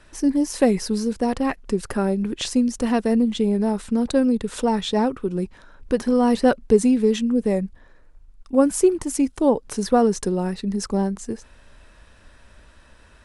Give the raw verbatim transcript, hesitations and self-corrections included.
and his face was of that active kind which seems to have energy enough not only to flash outwardly, but to light up busy vision within. One seemed to see thoughts as well as delight in his glances.